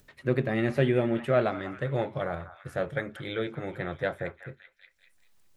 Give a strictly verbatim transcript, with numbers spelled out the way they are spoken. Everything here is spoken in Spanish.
Siento que también eso ayuda mucho a la mente como para estar tranquilo y como que no te afecte.